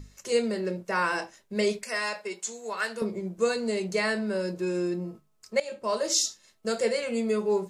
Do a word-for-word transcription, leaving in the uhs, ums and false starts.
كامل متاع ميك اب et tout. عندهم une bonne gamme de nail polish. Donc هذا النيميرو